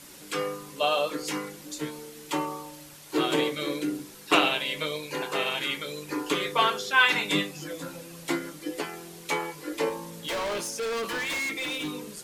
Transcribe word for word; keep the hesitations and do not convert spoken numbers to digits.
loves to honeymoon, honeymoon, honeymoon, keep on shining in June. Your silvery beams